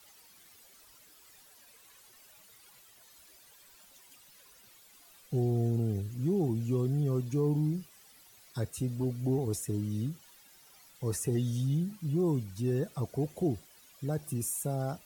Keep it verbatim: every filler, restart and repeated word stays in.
Oòrùn yóò yọ ní Ọjọ́rú àti gbogbo ọ̀sẹ̀ yìí. Ọ̀sẹ̀ yìí yóò jẹ́ àkókò láti sá